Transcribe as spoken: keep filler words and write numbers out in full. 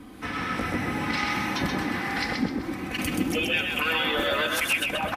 Eight F three, uh, let's get you back.